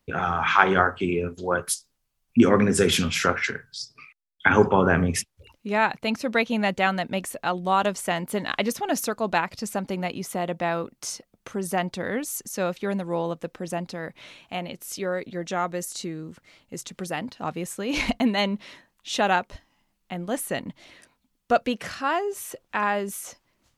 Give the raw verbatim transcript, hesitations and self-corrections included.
uh, hierarchy of what the organizational structure is. I hope all that makes sense. Yeah, thanks for breaking that down. That makes a lot of sense. And I just want to circle back to something that you said about presenters. So if you're in the role of the presenter and it's your your job is to is to present, obviously, and then shut up and listen. But because as